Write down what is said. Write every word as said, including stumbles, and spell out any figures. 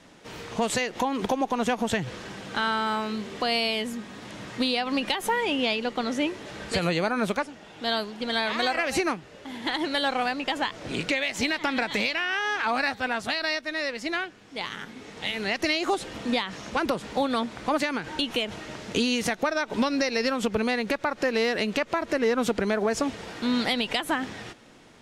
José, ¿cómo conoció a José? Um, pues vivía por mi casa y ahí lo conocí. ¿Se lo llevaron a su casa? Me lo, me lo, ah, me lo robé. ¿Vecino? Me lo robé a mi casa. ¿Y qué vecina tan ratera? Ahora hasta la suegra ya tiene de vecina. Ya. Bueno, ¿ya tiene hijos? Ya. ¿Cuántos? Uno. ¿Cómo se llama? Iker. ¿Y se acuerda dónde le dieron su primer, en qué parte le, en qué parte le dieron su primer hueso? Mm, en mi casa.